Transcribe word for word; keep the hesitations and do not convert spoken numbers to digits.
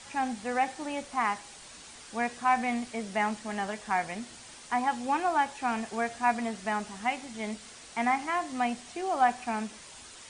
electrons directly attack where carbon is bound to another carbon. I have one electron where carbon is bound to hydrogen, and I have my two electrons